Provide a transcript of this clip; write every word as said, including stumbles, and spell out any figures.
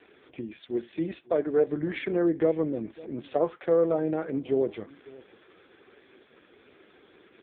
were seized by the revolutionary governments in South Carolina and Georgia.